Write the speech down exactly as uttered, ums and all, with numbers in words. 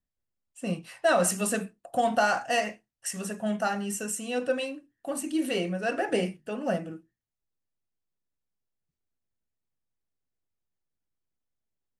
Sim. Não, se você contar, é, se você contar nisso assim, eu também consegui ver, mas eu era bebê, então eu não lembro.